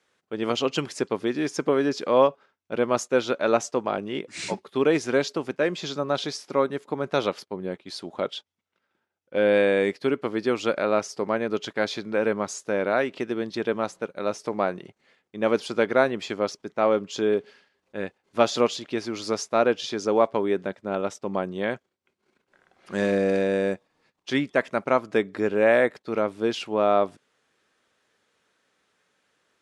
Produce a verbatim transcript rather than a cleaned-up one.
Ponieważ o czym chcę powiedzieć? Chcę powiedzieć o remasterze Elastomanii, o której zresztą wydaje mi się, że na naszej stronie w komentarzach wspomniał jakiś słuchacz, yy, który powiedział, że Elastomania doczekała się remastera i kiedy będzie remaster Elastomanii. I nawet przed nagraniem się was pytałem, czy yy, wasz rocznik jest już za stary, czy się załapał jednak na Elastomanię. Yy, czyli tak naprawdę grę, która wyszła w